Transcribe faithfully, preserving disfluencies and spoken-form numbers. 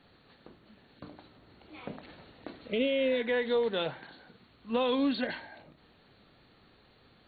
And I gotta go to Lowe's.